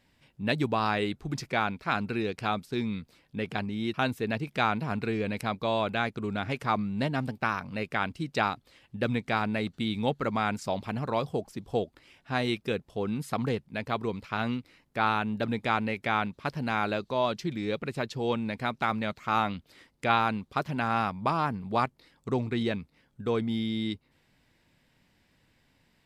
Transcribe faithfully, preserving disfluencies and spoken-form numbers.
นโยบายผู้บัญชาการทหารเรือครับซึ่งในการนี้ท่านเสนาธิการทหารเรือนะครับก็ได้กรุณาให้คำแนะนำต่างๆในการที่จะดำเนินการในปีงบประมาณสองพันห้าร้อยหกสิบหกให้เกิดผลสำเร็จนะครับรวมทั้งการดำเนินการในการพัฒนาแล้วก็ช่วยเหลือประชาชนนะครับตามแนวทางการพัฒนาบ้านวัดโรงเรียนโดยมี